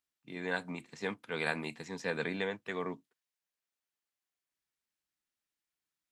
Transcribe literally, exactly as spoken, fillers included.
y de una administración, pero que la administración sea terriblemente corrupta.